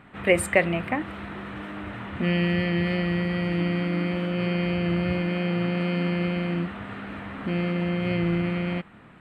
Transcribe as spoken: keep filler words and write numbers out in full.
Press करने का।